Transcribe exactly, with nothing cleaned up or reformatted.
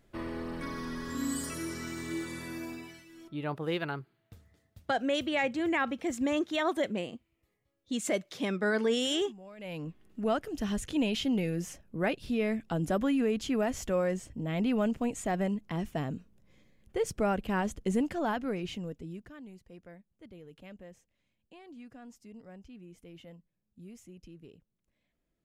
You don't believe in him. But maybe I do now because Mank yelled at me. He said, Kimberly. Good morning. Welcome to Husky Nation News, right here on W H U S Stores ninety-one point seven F M. This broadcast is in collaboration with the Yukon newspaper, The Daily Campus, and Yukon student-run T V station, U C T V.